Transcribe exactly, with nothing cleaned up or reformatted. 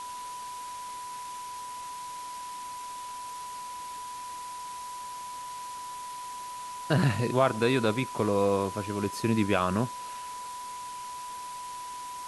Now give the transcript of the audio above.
Eh, guarda, io da piccolo facevo lezioni di piano